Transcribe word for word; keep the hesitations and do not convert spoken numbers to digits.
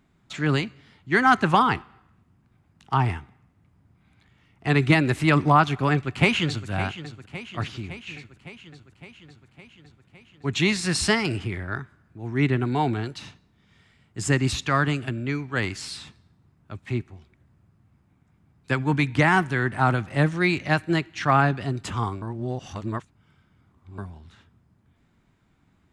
really, you're not the vine. I am. And again, the theological implications of that are huge. What Jesus is saying here, we'll read in a moment, is that he's starting a new race of people that will be gathered out of every ethnic, tribe, and tongue, or world.